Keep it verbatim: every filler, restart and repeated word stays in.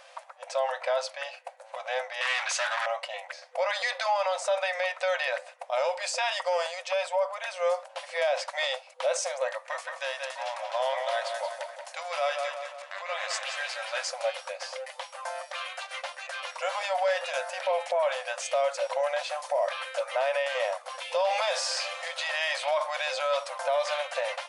It's Omri Caspi for the N B A and the Sacramento Kings. What are you doing on Sunday, May thirtieth? I hope you said you're going U J's Walk with Israel. If you ask me, that seems like a perfect day to go on a long night's walk. Do what I do. Put on your sneakers and lace them like this. Dribble your way to the tip-off party that starts at Coronation Park at nine A M Don't miss U G A's Walk with Israel twenty ten.